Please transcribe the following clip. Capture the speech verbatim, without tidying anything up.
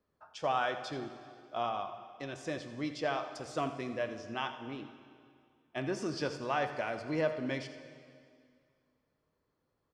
try to, uh, in a sense, reach out to something that is not me. And this is just life, guys. We have to make sure